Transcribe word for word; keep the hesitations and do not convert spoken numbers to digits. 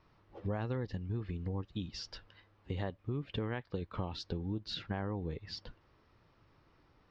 Rather than moving northeast, they had moved directly across the wood's narrow waist.